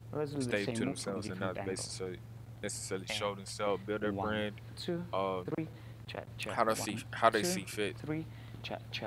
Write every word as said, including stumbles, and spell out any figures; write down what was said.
stay to themselves and not necessarily necessarily show themselves, build their brand, two, uh, three, chat, chat, how they see how they see fit. Three, chat, chat.